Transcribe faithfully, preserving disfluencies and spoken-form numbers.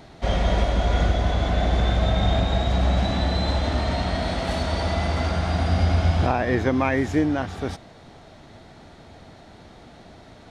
That is amazing. That's the